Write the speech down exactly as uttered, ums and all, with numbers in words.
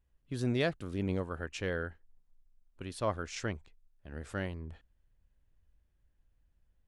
He was in the act of leaning over her chair, but he saw her shrink and refrained.